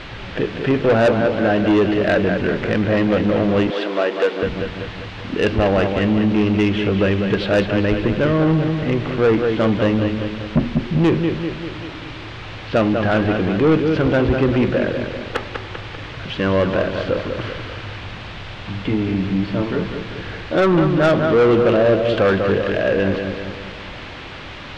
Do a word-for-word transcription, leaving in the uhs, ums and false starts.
People have an idea to add to their campaign, but normally somebody doesn't. It's not like in D and D, so they decide to make it their own and create something new. Sometimes it can be good, sometimes it can be bad. I've seen a lot of bad stuff. Do you sound good? Um, not really, but I have started to add in.